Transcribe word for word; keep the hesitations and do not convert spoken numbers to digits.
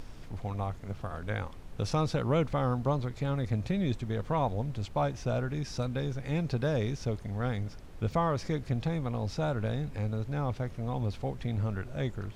before knocking the fire down. The Sunset Road fire in Brunswick County continues to be a problem despite Saturdays, Sundays, and today's soaking rains. The fire escaped containment on Saturday and is now affecting almost fourteen hundred acres.